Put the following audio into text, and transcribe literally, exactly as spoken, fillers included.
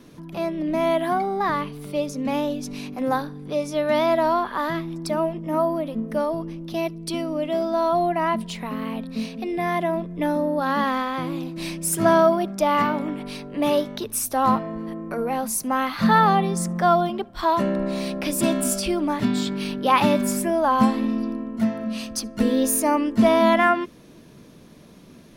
In the middle, life is a maze, and love is a riddle. I don't know where to go, can't do it alone. I've tried, and I don't know why. Slow it down, make it stop, or else my heart is going to pop. Cause it's too much, yeah, it's a lot to be something I'm